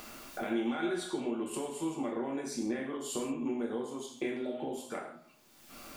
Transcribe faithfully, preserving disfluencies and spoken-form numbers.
Animales como los osos marrones y negros son numerosos en la costa.